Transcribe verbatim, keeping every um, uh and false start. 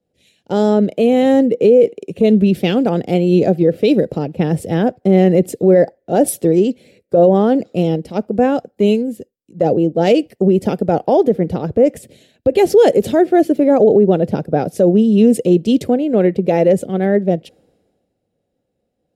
Um, and it can be found on any of your favorite podcast app. And it's where us three go on and talk about things that we like. We talk about all different topics, but guess what? It's hard for us to figure out what we want to talk about. So we use a D twenty in order to guide us on our adventure.